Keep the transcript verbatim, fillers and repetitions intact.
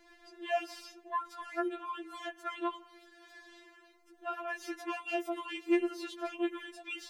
Yes, what's going on? That's probably going to be